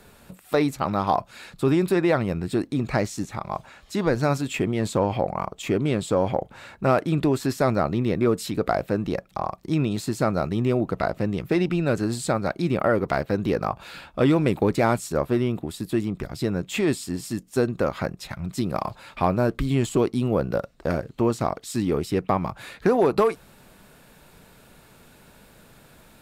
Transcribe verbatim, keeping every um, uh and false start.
非常的好。昨天最亮眼的就是印太市场啊，基本上是全面收红啊，全面收红。那印度是上涨 零点六七 个百分点啊，印尼是上涨 零点五 个百分点，菲律宾呢则是上涨 一点二 个百分点啊。呃，有美国加持啊，菲律宾股市最近表现呢确实是真的很强劲啊。好，那毕竟说英文的呃多少是有一些帮忙，可是我都